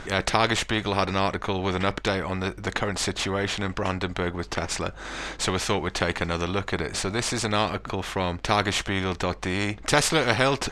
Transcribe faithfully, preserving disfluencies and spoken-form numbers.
Uh, Tagesspiegel had an article with an update on the, the current situation in Brandenburg with Tesla, so we thought we'd take another look at it. So this is an article from tagesspiegel dot de. Tesla erhält